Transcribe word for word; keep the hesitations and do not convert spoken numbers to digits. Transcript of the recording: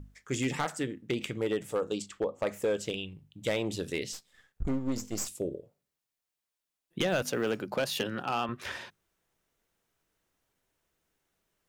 because you'd have to be committed for at least what, like thirteen games of this. Who is this for? Yeah, that's a really good question. Um,